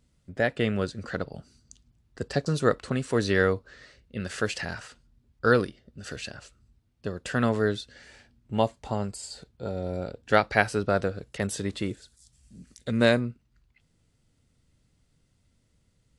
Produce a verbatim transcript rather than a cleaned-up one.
That game was incredible. The Texans were up twenty-four zero in the first half, early in the first half. There were turnovers, muff punts, uh, drop passes by the Kansas City Chiefs. And then